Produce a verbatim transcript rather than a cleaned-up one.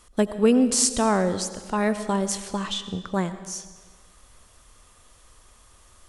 Like winged stars, the fireflies flash and glance.